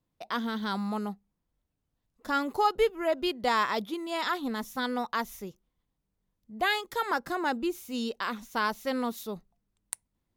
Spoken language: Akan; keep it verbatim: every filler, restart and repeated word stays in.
ahahammono. Kanko bibire bi da adwinneɛ ahenasa no ase. Dan kamakama bi si asase no so.